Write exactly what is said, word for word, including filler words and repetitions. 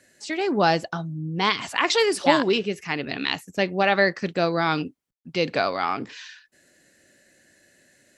Yesterday was a mess. Actually, this whole yeah. week has kind of been a mess. It's like whatever could go wrong did go wrong.